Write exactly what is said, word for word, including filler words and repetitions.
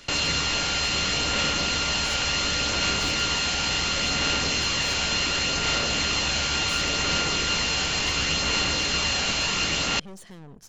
His hands.